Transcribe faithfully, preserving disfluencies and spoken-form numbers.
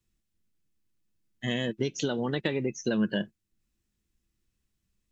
হ্যাঁ, দেখছিলাম অনেক আগে দেখছিলাম এটা।